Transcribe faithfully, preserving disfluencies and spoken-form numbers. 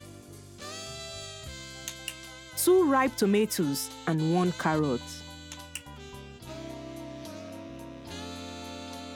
two ripe tomatoes and one carrot.